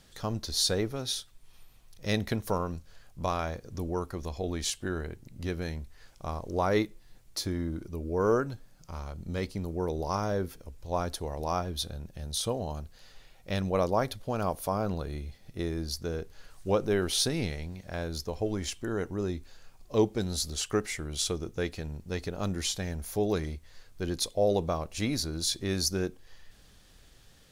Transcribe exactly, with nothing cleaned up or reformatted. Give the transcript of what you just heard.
come to save us, and confirm by the work of the Holy Spirit, giving uh, light to the Word, uh, making the Word alive, apply to our lives, and, and so on. And what I'd like to point out finally is that what they're seeing as the Holy Spirit really opens the Scriptures so that they can, they can understand fully that it's all about Jesus, is that